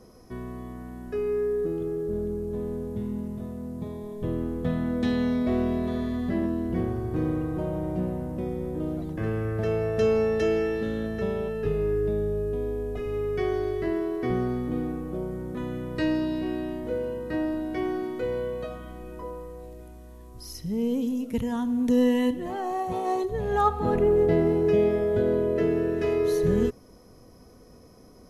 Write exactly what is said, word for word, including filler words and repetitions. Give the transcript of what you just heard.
Sei grande nell'amore, sei